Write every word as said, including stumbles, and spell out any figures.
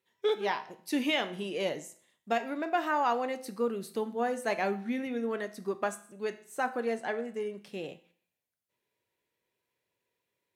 Yeah, to him, he is. But remember how I wanted to go to Stoneboys? Like, I really, really wanted to go. But with Sarkodie, I really didn't care.